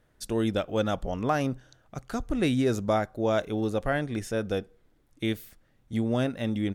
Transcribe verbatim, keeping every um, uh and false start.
story that went up online a couple of years back, where it was apparently said that if you went and you